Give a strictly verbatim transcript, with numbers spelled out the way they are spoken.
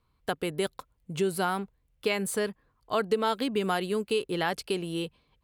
تپ دق، جذام، کینسر اور دماغی بیماریوں کے علاج کے لیے